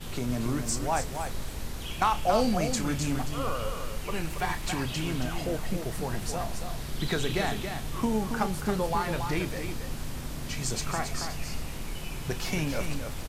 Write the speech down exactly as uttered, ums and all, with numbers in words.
King and Ruth's life, not only to redeem her, but in fact to redeem the whole people for himself. Because again, who comes through the line of David? Jesus Christ, the King of